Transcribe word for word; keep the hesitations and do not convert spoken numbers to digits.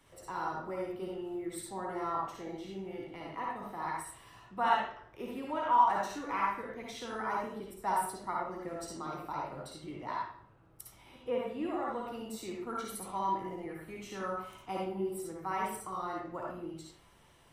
uh, way of getting news for now, TransUnion and Equifax. But if you want all, a true accurate picture, I think it's best to probably go to MyFICO to do that. If you are looking to purchase a home in the near future and you need some advice on what you need to